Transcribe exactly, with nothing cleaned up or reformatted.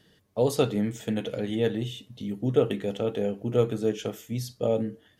Außerdem findet alljährlich die Ruderregatta der Rudergesellschaft Wiesbaden